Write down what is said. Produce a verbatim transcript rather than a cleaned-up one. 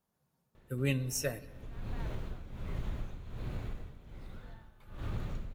The wind said.